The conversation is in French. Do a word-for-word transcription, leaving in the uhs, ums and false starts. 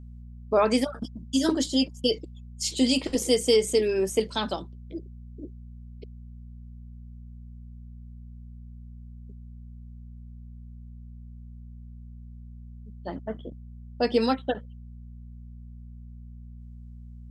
Bon, alors disons, disons que je te dis que c'est, je te dis que c'est c'est- c'est le, c'est le printemps. Ok, ok, moi je